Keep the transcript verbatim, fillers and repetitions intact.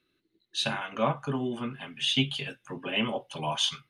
Sa in gat groeven en besykje it probleem op te lossen.